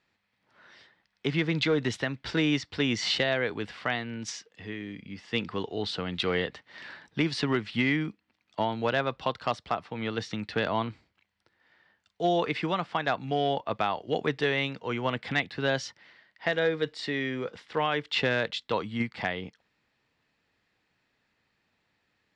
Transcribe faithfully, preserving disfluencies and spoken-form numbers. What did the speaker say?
If you've enjoyed this, then please, please share it with friends who you think will also enjoy it. Leave us a review on whatever podcast platform you're listening to it on. Or if you want to find out more about what we're doing or you want to connect with us, head over to thrive church dot U K